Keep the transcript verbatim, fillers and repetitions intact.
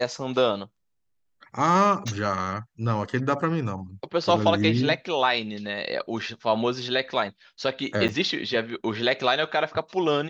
essa andando. Ah, já. Não, aquele dá pra mim não, mano. O pessoal Aquele fala que é ali. slackline, né? É o famoso slackline. Só que É. existe, já viu, o slackline é o cara ficar pulando